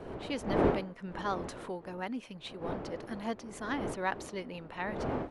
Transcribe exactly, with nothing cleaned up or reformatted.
She has never been compelled to forego anything she wanted, and her desires are absolutely imperative.